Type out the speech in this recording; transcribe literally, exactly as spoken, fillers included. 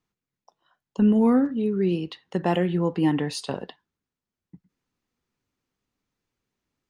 The more you read, the better you will be understood.